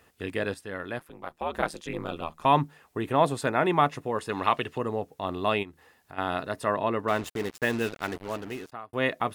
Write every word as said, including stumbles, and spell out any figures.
you'll get us there, leftwingbackpodcast at gmail dot com, where you can also send any match reports in. We're happy to put them up online. Uh, that's our olive branch being extended, and if you want to meet us halfway, absolutely.